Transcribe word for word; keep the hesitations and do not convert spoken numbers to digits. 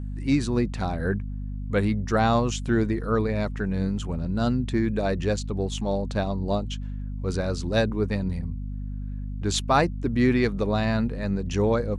easily tired, but he drowsed through the early afternoons when a none too digestible small-town lunch was as lead within him. Despite the beauty of the land and the joy of